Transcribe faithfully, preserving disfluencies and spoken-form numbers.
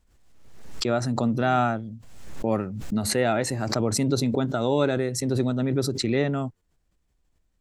que vas a encontrar por, no sé, a veces hasta por ciento cincuenta dólares, ciento cincuenta mil pesos chilenos.